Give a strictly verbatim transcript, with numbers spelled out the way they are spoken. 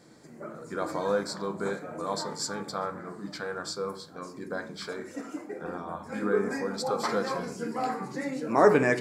get off our legs a little bit, but also at the same time, you know, retrain ourselves, you know, get back in shape, and uh, be ready for this tough stretch. Marvin actually